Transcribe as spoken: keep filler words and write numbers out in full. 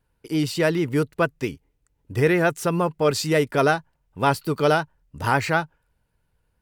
एसियाली व्युत्पत्ति धेरै हदसम्म पर्सियाई कला, वास्तुकला, भाषा